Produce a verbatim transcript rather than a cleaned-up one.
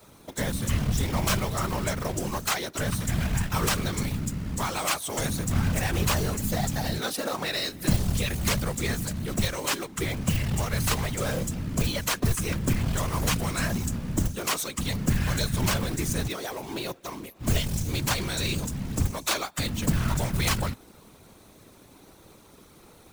Si no me lo gano, le robo uno a calle trece. Hablan de mí, palabrazo ese. Era mi tallón Z, él no se lo merece. Quieren que tropiece, yo quiero verlo bien. Por eso me llueve, billetes de cien. Yo no busco a nadie, yo no soy quien. Por eso me bendice Dios y a los míos también. Mi país me dijo, no te la eches, no confíes por